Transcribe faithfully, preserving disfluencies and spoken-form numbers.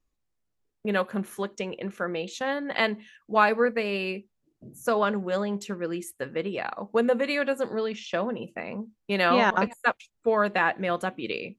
you know, conflicting information? And why were they so unwilling to release the video when the video doesn't really show anything, you know, yeah. except for that male deputy?